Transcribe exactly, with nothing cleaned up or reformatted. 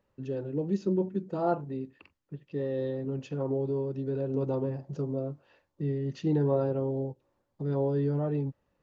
genere. L'ho visto un po' più tardi perché non c'era modo di vederlo da me, insomma, il cinema ero, avevo gli orari